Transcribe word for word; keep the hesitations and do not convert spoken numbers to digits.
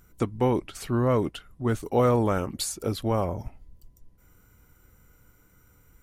the boat throughout with oil lamps as well.